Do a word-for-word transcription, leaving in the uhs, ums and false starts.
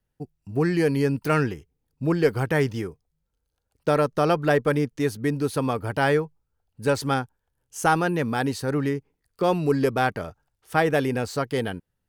मूल्य नियन्त्रणले मूल्य घटाइदियो, तर तलबलाई पनि त्यस बिन्दुसम्म घटायो जसमा सामान्य मानिसहरूले कम मूल्यबाट फाइदा लिन सकेनन्।